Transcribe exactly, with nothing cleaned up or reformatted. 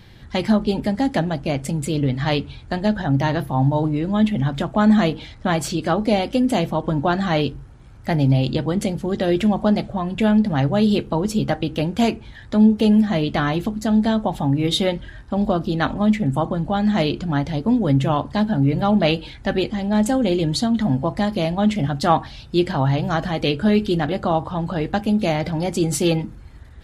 係構建更加緊密嘅政治聯繫、更加強大嘅防務與安全合作關係同埋持久嘅經濟夥伴關係。近年嚟，日本政府對中國軍力擴張同埋威脅保持特別警惕，東京係大幅增加國防預算，通過建立安全夥伴關係同埋提供援助，加強與歐美，特別係亞洲理念相同國家嘅安全合作，以求喺亞太地區建立一個抗拒北京嘅統一戰線。